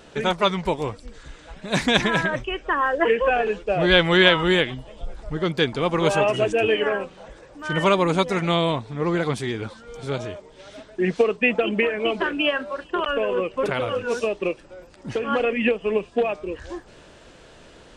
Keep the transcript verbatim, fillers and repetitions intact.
Te estás esperando un poco. Ah, ¿qué tal? ¿Qué tal está? Muy bien, muy bien, muy bien. Muy contento, va por vosotros. Ah, si no fuera por vosotros no, no lo hubiera conseguido. Eso es así. Y por ti también, y por ti hombre. también, por todos. Por todos, por todos vosotros. Sois maravillosos los cuatro.